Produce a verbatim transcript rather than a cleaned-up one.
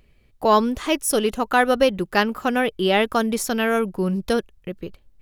কম ঠাইত চলি থকাৰ বাবে দোকানখনৰ এয়াৰ কণ্ডিচনাৰৰ গোন্ধটোত ৰিপিট